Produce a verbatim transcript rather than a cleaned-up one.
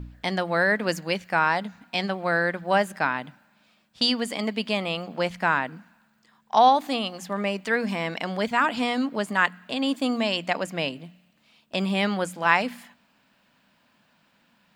And the Word was with God, and the Word was God. He was in the beginning with God. All things were made through him, and without him was not anything made that was made. In him was life,